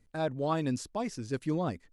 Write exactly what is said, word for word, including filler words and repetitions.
Add wine and spices if you like.